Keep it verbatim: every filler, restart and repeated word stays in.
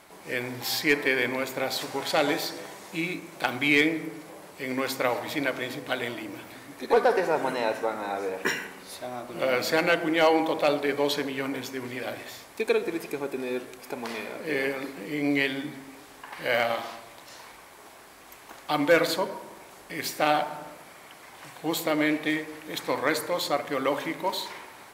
en siete de nuestras sucursales y también en nuestra oficina principal en Lima. ¿Cuántas de esas monedas van a haber? Se han acuñado, uh, se han acuñado un total de doce millones de unidades. ¿Qué características va a tener esta moneda? Eh, en el uh, anverso está justamente estos restos arqueológicos